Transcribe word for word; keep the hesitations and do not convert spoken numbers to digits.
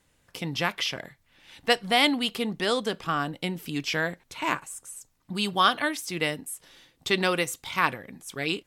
conjecture that then we can build upon in future tasks. We want our students to notice patterns, right?